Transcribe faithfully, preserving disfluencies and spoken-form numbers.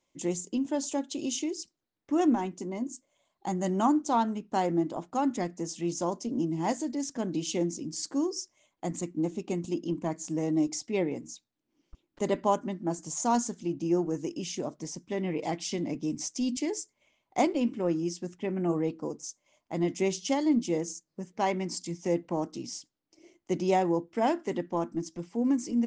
address infrastructure issues, poor maintenance, and the non-timely payment of contractors, resulting in hazardous conditions in schools and significantly impacts learner experience. The department must decisively deal with the issue of disciplinary action against teachers and employees with criminal records and address challenges with payments to third parties. The D A will probe the department's performance in the